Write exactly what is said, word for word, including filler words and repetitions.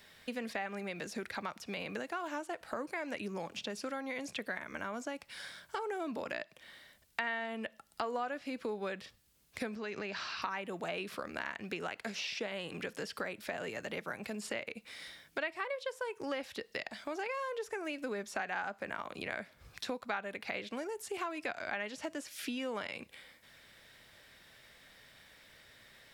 Even family members who'd come up to me and be like, oh, how's that program that you launched? I saw it on your Instagram. And I was like, oh, no one bought it. And a lot of people would completely hide away from that and be like ashamed of this great failure that everyone can see. But I kind of just like left it there. I was like, oh, I'm just going to leave the website up and I'll, you know, talk about it occasionally. Let's see how we go. And I just had this feeling